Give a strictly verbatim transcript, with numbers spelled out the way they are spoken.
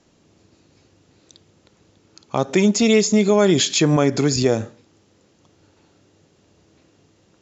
а ты интереснее говоришь чем мои друзья